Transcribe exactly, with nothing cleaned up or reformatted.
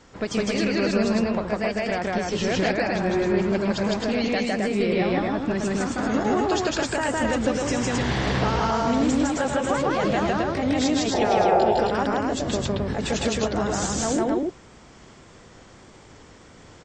По телевизору должны показать краткий сюжет, ну, то, что касается, допустим, министра образования, да, конечно, я только рада, что хочу, чтобы наука